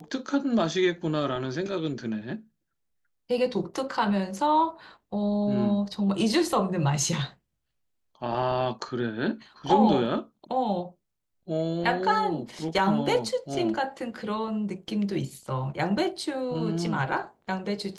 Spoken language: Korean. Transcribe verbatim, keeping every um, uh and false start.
독특한 맛이겠구나라는 생각은 드네. 되게 독특하면서, 어, 음. 정말 잊을 수 없는 맛이야. 아, 그래? 그 어, 정도야? 어. 약간 오, 그렇구나. 양배추찜 어. 같은 그런 느낌도 있어. 양배추찜 음. 알아? 양배추찜